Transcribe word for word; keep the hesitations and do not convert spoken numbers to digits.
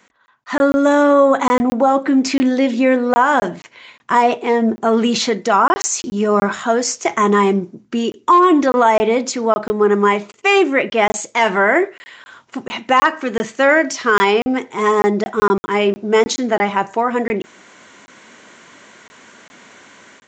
Hello and welcome to Live Your Love. I am Alicia Doss, your host, and I am beyond delighted to welcome one of my favorite guests ever, back for the third time. And um, I mentioned that I have four hundred